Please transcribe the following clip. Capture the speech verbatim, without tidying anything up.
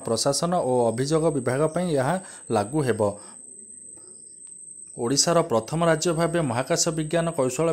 प्रशासन और अभियोग विभाग पर यह लागू हेब। ओडिशार प्रथम राज्य भाव महाकाश विज्ञान कौशल